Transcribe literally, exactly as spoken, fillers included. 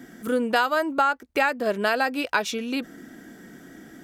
वृंदावन बाग त्या धरणा लागीं आशिल्ली